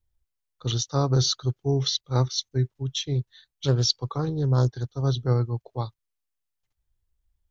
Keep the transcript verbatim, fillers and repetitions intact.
Korzystała bez skrupułów z praw swej płci, żeby spokojnie maltretować Białego Kła.